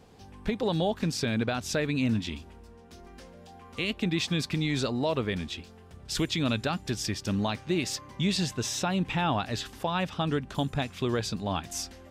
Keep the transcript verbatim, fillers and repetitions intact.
People are more concerned about saving energy. Air conditioners can use a lot of energy. Switching on a ducted system like this uses the same power as five hundred compact fluorescent lights.